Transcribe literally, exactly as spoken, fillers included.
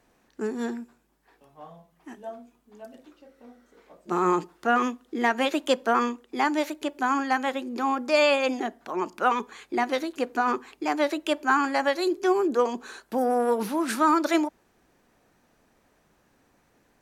Uh-huh. Pan, pan, l'Amérique est pan, l'Amérique est pan, l'Amérique d'ondaine. Pan, pan, l'Amérique est pan, l'Amérique est pan, l'Amérique d'ondon. Pour vous, je vendrai mon...